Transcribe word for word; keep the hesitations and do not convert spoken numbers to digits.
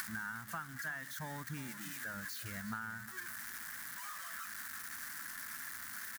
拿放在抽屉里的钱吗？